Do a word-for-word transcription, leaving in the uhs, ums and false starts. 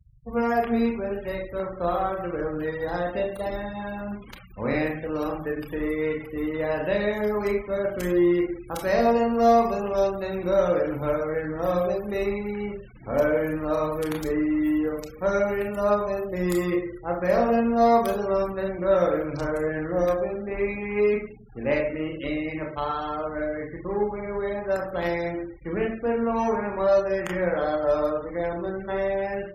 But we will take the God will light it down. Went to London City, and there we were free. I fell in love with London girl, and her in love with me. Her in love with me, oh, her in love with me. I fell in love with London girl, and her in love with me. She let me in a parlor, she told me with a fan. She whispered low in mother's ear, I love the government man.